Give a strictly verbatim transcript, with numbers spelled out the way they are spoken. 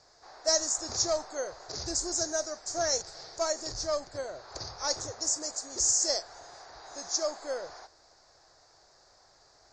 That is the Joker. This was another prank by the Joker. I can't, this makes me sick. The Joker.